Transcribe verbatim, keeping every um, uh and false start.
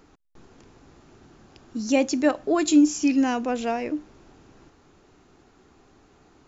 я тебя очень сильно обожаю